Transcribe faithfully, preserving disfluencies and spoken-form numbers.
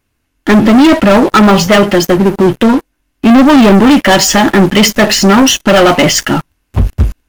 En tenia prou amb els deutes d'agricultor i no volia embolicar-se en préstecs nous per a la pesca.